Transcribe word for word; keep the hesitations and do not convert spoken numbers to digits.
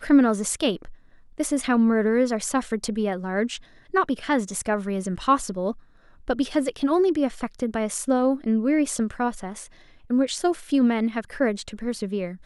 criminals escape. This is how murderers are suffered to be at large, not because discovery is impossible, but because it can only be effected by a slow and wearisome process in which so few men have courage to persevere.